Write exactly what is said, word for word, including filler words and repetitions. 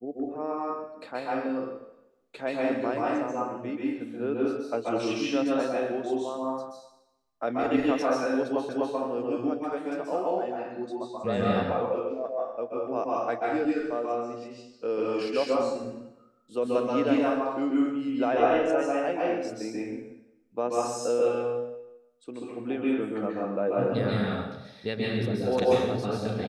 Europa keine keinen gemeinsamen Weg findet, also China ist eine Großmacht, Amerika ist eine Großmacht, Europa könnte auch eine Großmacht sein, aber Europa, Europa agiert quasi nicht äh, geschlossen, sondern jeder macht irgendwie leider sein eigenes Ding, was äh, zu einem Problem führen kann, leider. Ja, ja, wir haben gesagt, was sollte